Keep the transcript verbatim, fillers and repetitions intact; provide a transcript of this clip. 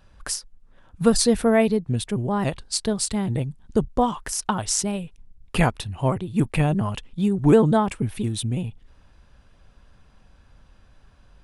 box!" vociferated Mister Wyatt, still standing. "The box, I say! Captain Hardy, you cannot, you will not refuse me."